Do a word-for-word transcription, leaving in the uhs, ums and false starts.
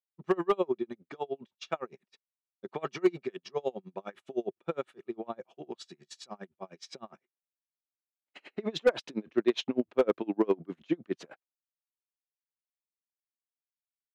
over a road in a gold chariot, a quadriga drawn by four perfectly white horses side by side. He was dressed in the traditional purple robe of Jupiter.